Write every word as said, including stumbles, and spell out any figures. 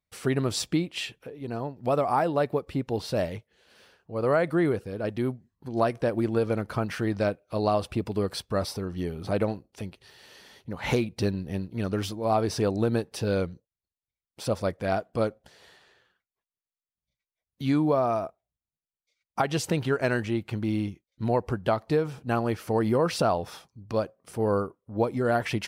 freedom of speech, you know, whether I like what people say, whether I agree with it, I do like that we live in a country that allows people to express their views. I don't think, you know, hate and, and, you know, there's obviously a limit to stuff like that, but you, uh, I just think your energy can be more productive, not only for yourself, but for what you're actually